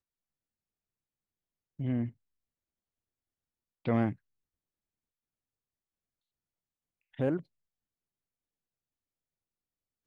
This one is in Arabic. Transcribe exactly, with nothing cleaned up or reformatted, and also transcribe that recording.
مم. تمام. حلو.